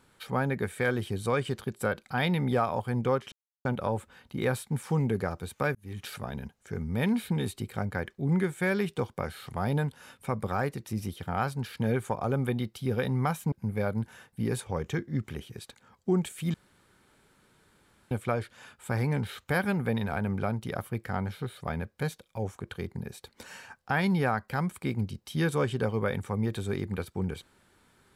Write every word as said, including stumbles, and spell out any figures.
schweinegefährliche Seuche tritt seit einem Jahr auch in Deutschland auf. Die ersten Funde gab es bei Wildschweinen. Für Menschen ist die Krankheit ungefährlich, doch bei Schweinen verbreitet sie sich rasend schnell, vor allem wenn die Tiere in Massen werden, wie es heute üblich ist. Und viele Fleisch verhängen Sperren, wenn in einem Land die afrikanische Schweinepest aufgetreten ist. Ein Jahr Kampf gegen die Tierseuche, darüber informierte soeben das Bundes